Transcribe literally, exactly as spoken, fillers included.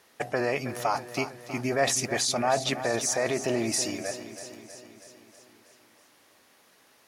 Interprete infatti di diversi personaggi per serie televisive.